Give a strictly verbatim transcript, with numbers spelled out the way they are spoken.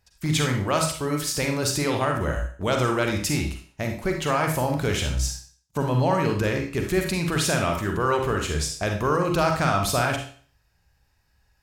Featuring rust-proof stainless steel hardware, weather-ready teak, and quick-dry foam cushions. For Memorial Day, get fifteen percent off your Burrow purchase at burrow dot com slash